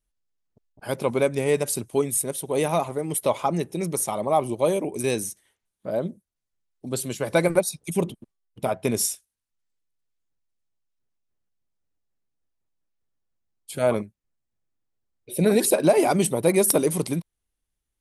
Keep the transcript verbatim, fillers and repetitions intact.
حياة ربنا يا ابني هي نفس البوينتس، نفس اي حاجه حرفيا مستوحاه من التنس، بس على ملعب صغير وازاز. فاهم؟ بس مش محتاجه نفس الايفورت بتاع التنس. فعلا. بس انا نفسي، لا يا عم مش محتاج يسطا الايفورت اللي